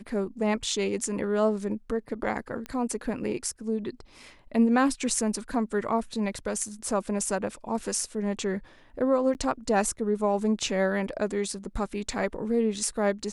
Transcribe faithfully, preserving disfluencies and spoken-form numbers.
coat, lampshades, and irrelevant bric-a-brac are consequently excluded, and the master's sense of comfort often expresses itself in a set of office furniture, a roller-top desk, a revolving chair, and others of the puffy type already described